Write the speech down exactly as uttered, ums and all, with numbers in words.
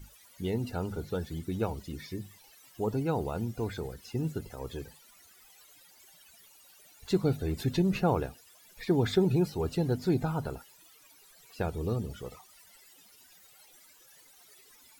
勉强可算是一个药剂师，我的药丸都是我亲自调制的。这块翡翠真漂亮，是我生平所见的最大的了，夏杜勒诺说道。